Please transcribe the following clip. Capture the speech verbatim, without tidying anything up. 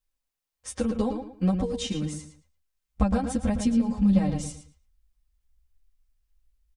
С трудом, но получилось. Поганцы противно ухмылялись.